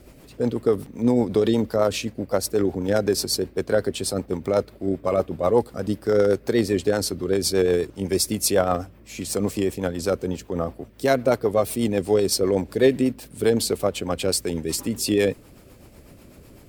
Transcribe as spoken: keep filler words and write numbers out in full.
și pentru că nu dorim ca și cu Castelul Huniade să se petreacă ce s-a întâmplat cu Palatul Baroc, adică treizeci de ani să dureze investiția și să nu fie finalizată nici până acum. Chiar dacă va fi nevoie să luăm credit, vrem să facem această investiție